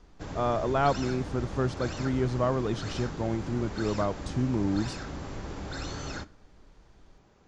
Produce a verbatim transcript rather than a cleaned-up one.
uh, allowed me for the first like three years of our relationship, going through and through about two moves.